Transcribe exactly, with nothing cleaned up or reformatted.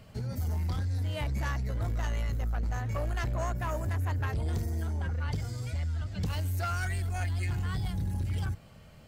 Sí, exacto, nunca deben de faltar. Con una coca o una salvavidas. I'm sorry for you.